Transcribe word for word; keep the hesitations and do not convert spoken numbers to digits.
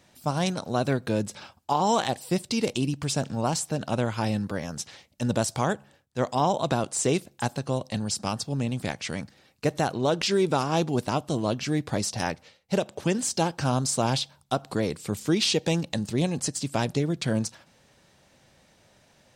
fine leather goods, all at fifty to eighty percent less than other high-end brands. And the best part? They're all about safe, ethical, and responsible manufacturing. Get that luxury vibe without the luxury price tag. Hit up quince.com slash upgrade for free shipping and three sixty-five day returns.